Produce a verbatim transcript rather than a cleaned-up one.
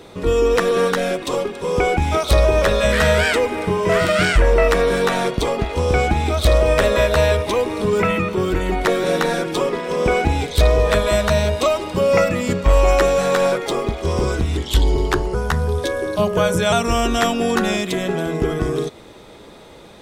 Okwazi arona muneri na ndo